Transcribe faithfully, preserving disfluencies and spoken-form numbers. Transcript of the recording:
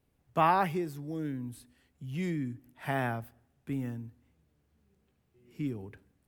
By his wounds you have been healed.